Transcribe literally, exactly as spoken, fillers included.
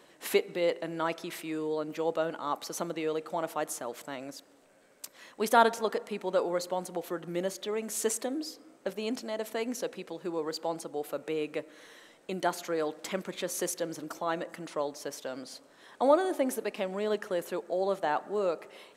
Fitbit and Nike Fuel and Jawbone Up, so some of the early quantified self things. We started to look at people that were responsible for administering systems of the Internet of Things, so people who were responsible for big industrial temperature systems and climate-controlled systems. And one of the things that became really clear through all of that work